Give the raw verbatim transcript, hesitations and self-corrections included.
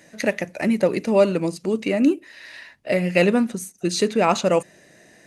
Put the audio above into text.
فاكرة كانت أنهي توقيت هو اللي مضبوط يعني. آآ غالبًا في الص في الشتوي عشرة